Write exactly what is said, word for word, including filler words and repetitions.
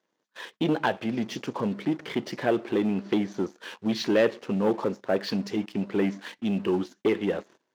inability to complete critical planning phases, which led to no construction taking place in those areas.